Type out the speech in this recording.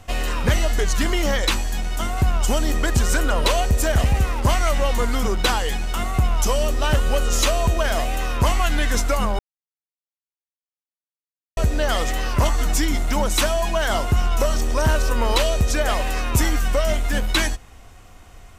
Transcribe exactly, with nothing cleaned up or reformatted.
Now your bitch give me head. Twenty bitches in the hotel. On a Roman noodle diet. Told life wasn't so well. All my niggas starting nails. Uncle T doing so well. First class from a hotel. T-Ferg did fit.